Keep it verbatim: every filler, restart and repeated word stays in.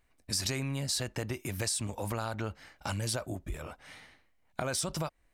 Zřejmě se tedy i ve snu ovládl a nezaúpěl. Ale sotva